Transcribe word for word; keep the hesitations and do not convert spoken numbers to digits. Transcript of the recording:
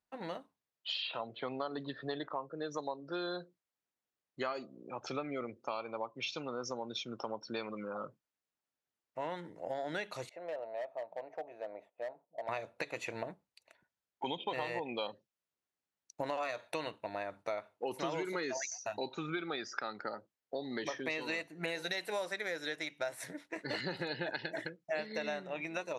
Ama Şampiyonlar Ligi finali kanka ne zamandı? Ya hatırlamıyorum, tarihine bakmıştım da ne zamandı şimdi tam hatırlayamadım ya. onun, onu kaçırmayalım ya kanka. Onu çok izlemek istiyorum. Onu hayatta kaçırmam. Unutma kanka Ee, onu da. Onu hayatta unutmam hayatta. otuz bir Mayıs. otuz bir Mayıs kanka. on beş Bak gün sonra. mezuniyet, mezuniyetim olsaydı mezuniyete gitmezdim. Ertelen. O gün zaten